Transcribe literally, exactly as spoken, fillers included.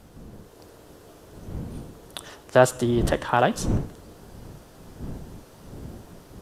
That's the tech highlights.